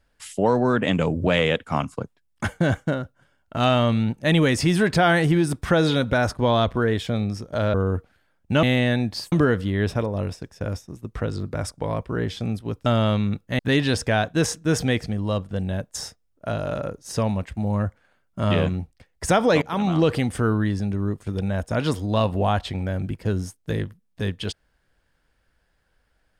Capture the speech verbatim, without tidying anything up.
forward and away at conflict. um. Anyways, he's retiring. He was the president of basketball operations uh, for no and number of years. Had a lot of success as the president of basketball operations with um. And they just got this. This makes me love the Nets uh so much more. Um. Yeah. Because I've like I'm looking for a reason to root for the Nets. I just love watching them because they've they've just